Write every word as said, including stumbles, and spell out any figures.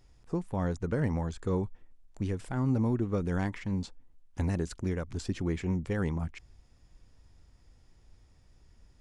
So far as the Barrymores go, we have found the motive of their actions, and that has cleared up the situation very much.